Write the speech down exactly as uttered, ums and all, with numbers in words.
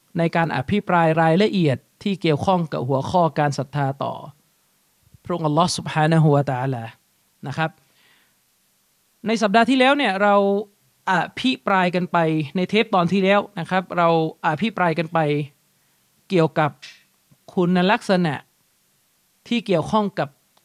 ในการอภิปรายรายละเอียดที่เกี่ยวข้องกับหัวข้อการศรัทธาต่อพระองค์อัลลอฮฺซุบฮานะฮูวะตะอาลานะครับในสัปดาห์ที่แล้วเนี่ยเราอภิปรายกันไปในเทปตอนที่แล้วนะครับเราอภิปรายกันไปเกี่ยวกับคุณลักษณะที่เกี่ยวข้องกับ